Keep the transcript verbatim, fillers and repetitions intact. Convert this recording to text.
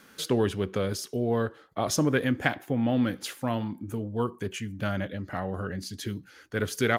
stories with us, or uh, some of the impactful moments from the work that you've done at Empower Her Institute that have stood out